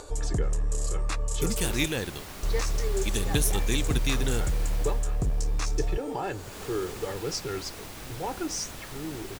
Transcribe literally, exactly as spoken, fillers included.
എനിക്കറിയില്ലായിരുന്നു. ഇത് എന്റെ ശ്രദ്ധയിൽപ്പെടുത്തിയതിന്